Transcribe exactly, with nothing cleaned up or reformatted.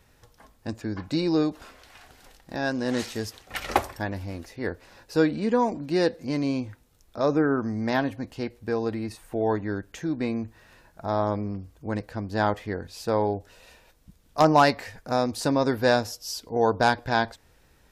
and through the D loop, and then it just kind of hangs here. So you don't get any other management capabilities for your tubing um, when it comes out here. So unlike um, some other vests or backpacks,